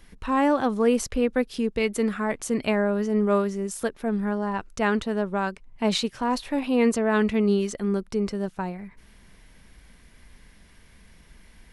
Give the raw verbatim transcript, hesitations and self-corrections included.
pile of lace paper, cupids and hearts and arrows and roses slipped from her lap down to the rug as she clasped her hands around her knees and looked into the fire.